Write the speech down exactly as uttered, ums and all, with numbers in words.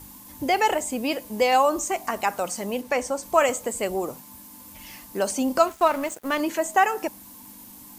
debe recibir de once a catorce mil pesos por este seguro. Los inconformes manifestaron que